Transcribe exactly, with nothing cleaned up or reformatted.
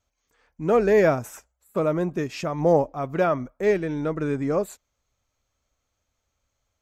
No leas solamente llamó a Abraham él en el nombre de Dios,